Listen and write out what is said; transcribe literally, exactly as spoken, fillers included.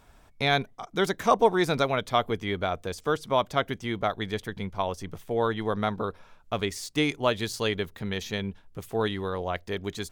And there's a couple of reasons I want to talk with you about this. First of all, I've talked with you about redistricting policy before. You were a member of a state legislative commission before you were elected, which is